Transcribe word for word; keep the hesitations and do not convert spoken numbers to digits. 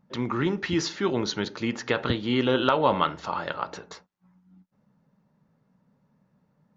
mit dem Greenpeace-Führungsmitglied Gabriele Lauermann verheiratet.